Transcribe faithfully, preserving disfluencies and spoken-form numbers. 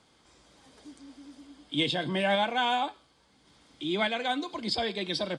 Y ella me agarraba y iba alargando porque sabe que hay que ser responsable.